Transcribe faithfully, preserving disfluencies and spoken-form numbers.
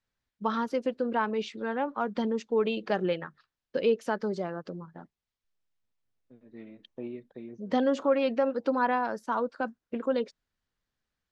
वहां से फिर तुम रामेश्वरम और धनुषकोडी कर लेना, तो एक साथ हो जाएगा तुम्हारा। अरे सही है, सही है। धनुषकोडी एकदम तुम्हारा साउथ का बिल्कुल